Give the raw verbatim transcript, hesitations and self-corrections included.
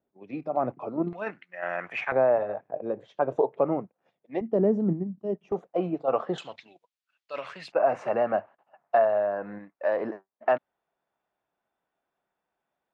ودي طبعًا القانون مهم، يعني ما فيش حاجة ما فيش حاجة فوق القانون، إن أنت لازم إن أنت تشوف أي تراخيص مطلوبة، تراخيص بقى سلامة، آمم، آآ، ال